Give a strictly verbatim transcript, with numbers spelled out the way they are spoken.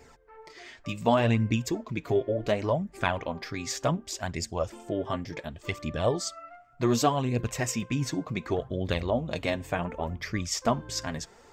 The violin beetle can be caught all day long, found on tree stumps, and is worth four hundred fifty bells. The Rosalia batesi beetle can be caught all day long, again found on tree stumps, and is